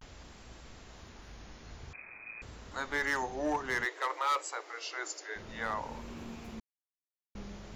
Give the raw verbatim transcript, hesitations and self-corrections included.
Набери в гугле «Реинкарнация. Пришествие дьявола».